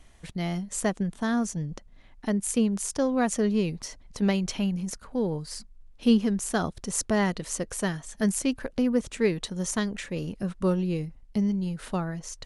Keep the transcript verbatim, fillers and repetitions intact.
near seven thousand, and seemed still resolute to maintain his cause. He himself despaired of success and secretly withdrew to the sanctuary of Beaulieu in the New Forest.